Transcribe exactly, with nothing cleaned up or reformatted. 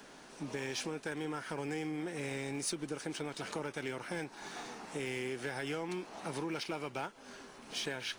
בשמונת הימים האחרונים ניסו בדרכים שונות לחקור את אליאור חן, והיום עברו לשלב הבא,